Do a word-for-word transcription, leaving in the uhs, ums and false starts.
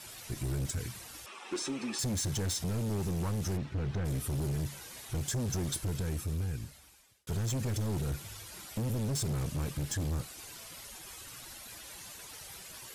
at your intake. The C D C suggests no more than one drink per day for women and two drinks per day for men. But as you get older, even this amount might be too much.